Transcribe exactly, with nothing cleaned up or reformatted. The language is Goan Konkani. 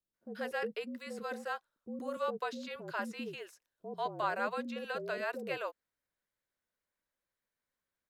हजार एकवीस वर्सा पूर्व पश्चीम खासी हिल्स हो बारावो जिल्लो तयार केलो.